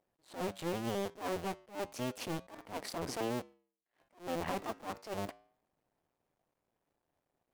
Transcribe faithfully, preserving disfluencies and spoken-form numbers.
誰主以外溢嘅支持加劇上升，近年喺德國政